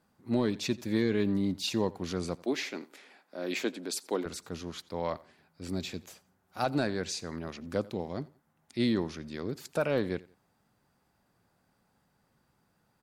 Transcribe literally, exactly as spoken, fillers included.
Мой четверничок уже запущен. Еще тебе спойлер скажу, что, значит, одна версия у меня уже готова, и ее уже делают. Вторая версия